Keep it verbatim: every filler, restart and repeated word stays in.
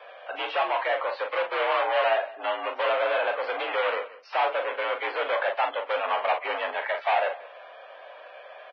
Diciamo che ecco, se proprio uno vuole, non, non vuole vedere le cose migliori, salta il primo episodio che tanto poi non avrà più niente a che fare.